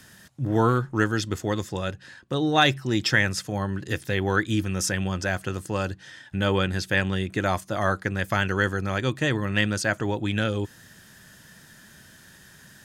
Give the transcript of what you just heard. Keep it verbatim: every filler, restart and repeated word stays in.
were rivers before the flood, but likely transformed if they were even the same ones after the flood. Noah and his family get off the ark and they find a river and they're like, okay, we're going to name this after what we know.